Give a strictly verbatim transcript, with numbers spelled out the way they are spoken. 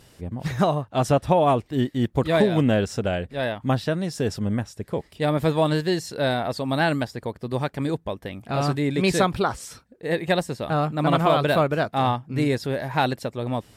Ja. Alltså att ha allt i, i portioner ja, ja. sådär. Ja, ja. Man känner ju sig som en mästerkock. Ja, men för att vanligtvis, eh, alltså om man är en mästerkock då, då hackar man ju upp allting. Ja. Alltså det är liksom... Missan plats. Kallas det så? Ja, när man, när man har förberett. förberett. Ja, mm. Det är så härligt sätt att laga mat.